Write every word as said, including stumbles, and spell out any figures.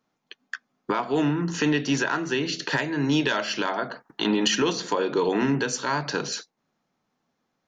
Warum findet diese Ansicht keinen Niederschlag in den Schlussfolgerungen des Rates?